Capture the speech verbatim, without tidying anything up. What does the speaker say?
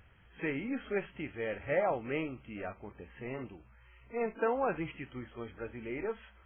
Se isso estiver realmente acontecendo, então as instituições brasileiras